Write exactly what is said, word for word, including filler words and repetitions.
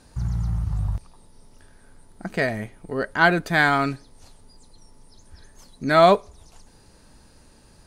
Okay, we're out of town. Nope.